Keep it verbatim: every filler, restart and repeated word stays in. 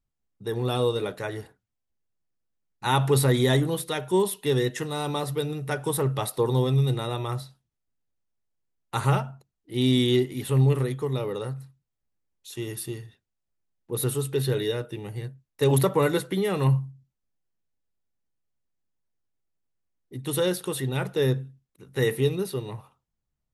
de un lado de la calle. Ah, pues ahí hay unos tacos que de hecho nada más venden tacos al pastor, no venden de nada más. Ajá. Y, y son muy ricos, la verdad. Sí, sí. Pues es su especialidad, te imaginas. ¿Te gusta ponerles piña o no? ¿Y tú sabes cocinar? ¿Te, te defiendes o no?